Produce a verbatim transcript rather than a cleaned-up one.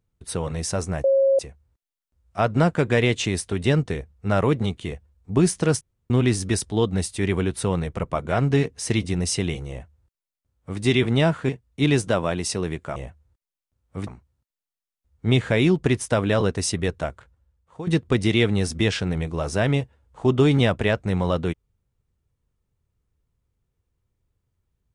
сознательности. Однако горячие студенты, народники, быстро столкнулись с бесплодностью революционной пропаганды среди населения. В деревнях и или сдавали силовикам. Михаил представлял это себе так: ходит по деревне с бешеными глазами, худой неопрятный молодой